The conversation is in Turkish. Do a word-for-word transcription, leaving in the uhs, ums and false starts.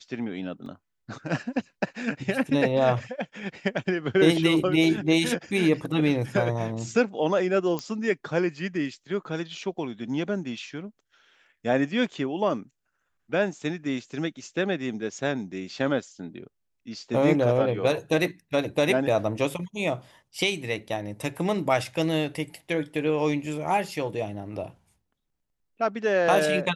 değiştirmiyor inadına. yani, ya. yani böyle de, şey de, de, değişik bir yapıda bir insan yani. Sırf ona inat olsun diye kaleciyi değiştiriyor. Kaleci şok oluyor diyor. Niye ben değişiyorum? Yani diyor ki ulan ben seni değiştirmek istemediğimde sen değişemezsin diyor. İstediğin Öyle kadar öyle. yorum. Gar- Garip garip, garip Yani bir adam. Jose Mourinho şey direkt yani takımın başkanı, teknik direktörü, oyuncusu her şey oluyor aynı anda. ya bir Her şeyin de